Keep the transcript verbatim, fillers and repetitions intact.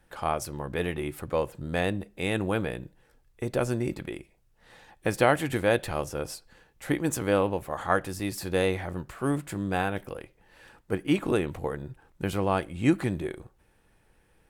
cause of morbidity for both men and women, it doesn't need to be. As Doctor Javed tells us, treatments available for heart disease today have improved dramatically, but equally important, there's a lot you can do.